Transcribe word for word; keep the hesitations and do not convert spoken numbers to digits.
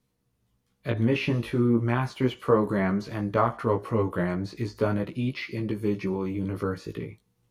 Admission to master's programs and doctoral programs is done at each individual university.